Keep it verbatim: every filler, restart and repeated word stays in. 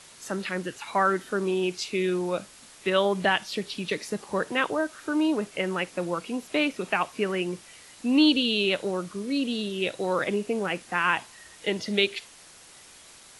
sometimes it's hard for me to build that strategic support network for me within like the working space without feeling needy or greedy or anything like that. And to make